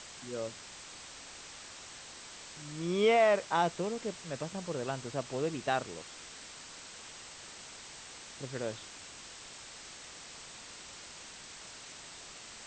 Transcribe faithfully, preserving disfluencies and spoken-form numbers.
Dios. Mier... Ah, todo lo que me pasan por delante. O sea, puedo evitarlos. Prefiero eso.